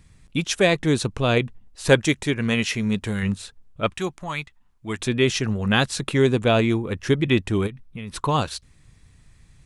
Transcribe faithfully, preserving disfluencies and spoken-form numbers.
Each factor is applied subject to diminishing returns up to a point where its addition will not secure the value attributed to it in its cost.